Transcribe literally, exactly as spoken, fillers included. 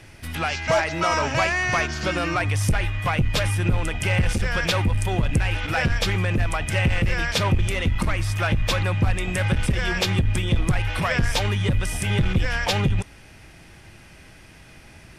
Like riding on a white bike, feeling like a sight bike, resting on the gas, supernova for a night light, dreaming at my dad and he told me it ain't Christ-like, but nobody never tell you when you're being like Christ, only ever seeing me, only